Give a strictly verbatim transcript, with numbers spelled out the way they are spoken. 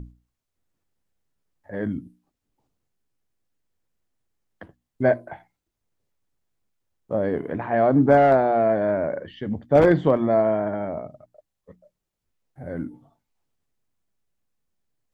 حلو. لا. طيب الحيوان ده ش- مفترس ولا؟ حلو.